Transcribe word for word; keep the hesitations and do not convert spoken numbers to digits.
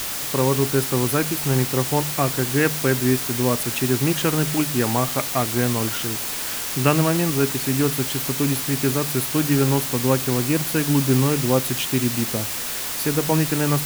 Провожу тестовую запись на микрофон а ка гэ пэ двести двадцать через микшерный пульт Yamaha а гэ ноль шесть. В данный момент запись ведется частотой дискретизации сто девяносто два килогерца и глубиной двадцать четыре бита. Все дополнительные настройки